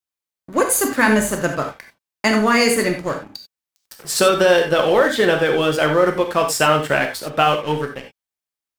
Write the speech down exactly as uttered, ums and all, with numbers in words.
What's the premise of the book, and why is it important? So the, the origin of it was I wrote a book called Soundtracks about overthinking.